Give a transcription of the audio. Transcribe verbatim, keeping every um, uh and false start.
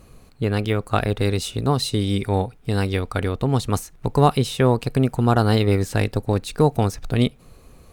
柳岡 エルエルシー の シーイーオー 柳岡亮と申します。僕は一生お客に困らないウェブサイト構築をコンセプトに